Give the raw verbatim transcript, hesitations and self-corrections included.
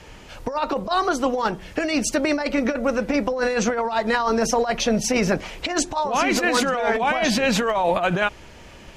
Barack Obama's the one who needs to be making good with the people in Israel right now in this election season. His policies are Israel, Why is Israel uh, now...